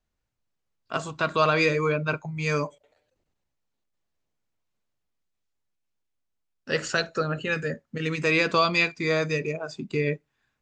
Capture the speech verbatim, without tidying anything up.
asustar toda la vida y voy a andar con miedo. Exacto, imagínate, me limitaría a todas mis actividades diarias, así que